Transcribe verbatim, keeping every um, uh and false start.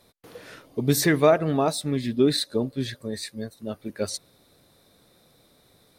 Observar um máximo de dois campos de conhecimento na aplicação.